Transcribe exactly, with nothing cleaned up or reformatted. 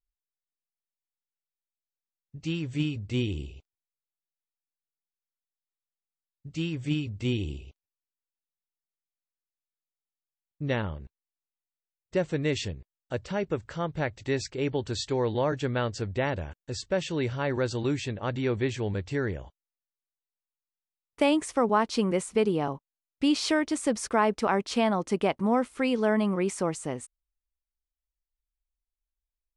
D V D, D V D. Noun. Definition: a type of compact disc able to store large amounts of data, especially high-resolution audiovisual material. Thanks for watching this video. Be sure to subscribe to our channel to get more free learning resources.